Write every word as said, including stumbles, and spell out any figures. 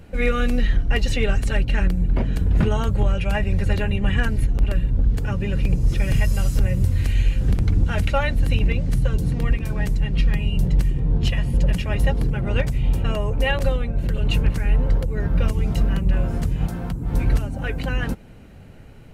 Everyone, I just realised I can vlog while driving because I don't need my hands, but I'll be looking straight ahead and not at the lens. I have clients this evening, so this morning I went and trained chest and triceps with my brother. So now I'm going for lunch with my friend. We're going to Nando's because I plan